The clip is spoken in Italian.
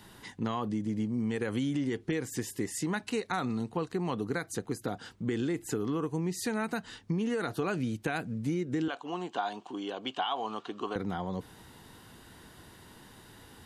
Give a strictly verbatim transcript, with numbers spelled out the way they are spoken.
no, di, di, di meraviglie per se stessi, ma che hanno in qualche modo, grazie a questa bellezza della loro commissionata, migliorato la vita di, della comunità in cui abitavano, che governavano.